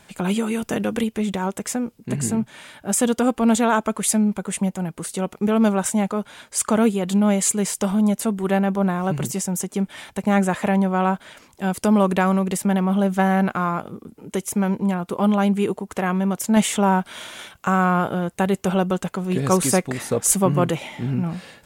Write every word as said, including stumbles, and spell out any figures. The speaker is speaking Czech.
říkala, jo, jo, to je dobrý, piš dál, tak jsem, mm-hmm. tak jsem se do toho ponořila a pak už jsem, pak už mě to nepustilo. Bylo mi vlastně jako skoro jedno, jestli z toho něco bude nebo ne, ale mm-hmm. prostě jsem se tím tak nějak zachraňovala v tom lockdownu, kdy jsme nemohli ven a teď jsme měla tu online výuku, která mi moc nešla a tady tohle byl takový kousek způsob. svobody. Mm-hmm. No.